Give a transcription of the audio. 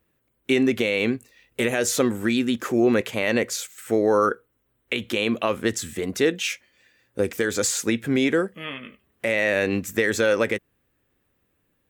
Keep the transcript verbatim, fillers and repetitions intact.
in the game. It has some really cool mechanics for a game of its vintage. Like there's a sleep meter mm. and there's a like a